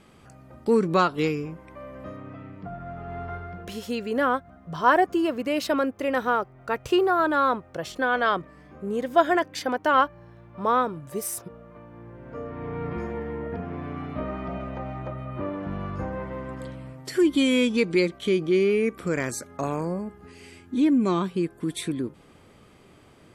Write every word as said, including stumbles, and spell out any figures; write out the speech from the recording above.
قورباغه भिः विना भारतीयविदेशमन्त्रिणः कठिनानां प्रश्नानां निर्वहणक्षमता मां विस्म توی یه برکه پر از آب یه ماهی کوچولو